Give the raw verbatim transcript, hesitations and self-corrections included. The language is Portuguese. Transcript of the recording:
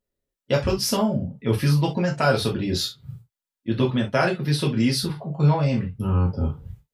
E a produção, eu fiz um documentário sobre isso. E o documentário que eu fiz sobre isso concorreu ao Emmy. Ah, tá.